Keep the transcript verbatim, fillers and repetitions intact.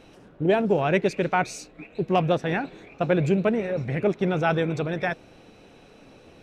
बिहानको हरेक spare parts उपलब्ध छ यहाँ। तपाईले जुन पनि भेहिकल किन्न जाँदै हुनुहुन्छ भने त्यहाँ